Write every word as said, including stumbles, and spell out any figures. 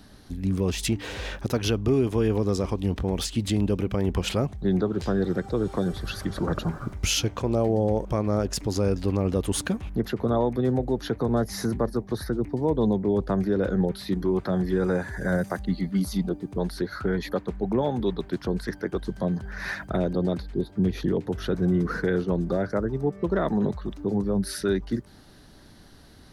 a także były wojewoda zachodniopomorski. Dzień dobry, panie pośle. Dzień dobry, panie redaktorze, kłaniam się wszystkim słuchaczom. Przekonało pana exposé Donalda Tuska? Nie przekonało, bo nie mogło przekonać z bardzo prostego powodu. No było tam wiele emocji, było tam wiele e, takich wizji dotyczących światopoglądu, dotyczących tego, co pan e, Donald Tusk myśli o poprzednich rządach, ale nie było programu. No krótko mówiąc, kilka